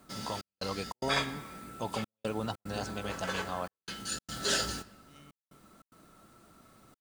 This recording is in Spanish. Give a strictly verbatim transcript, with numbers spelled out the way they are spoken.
con Dogecoin o como de algunas monedas meme también ahora.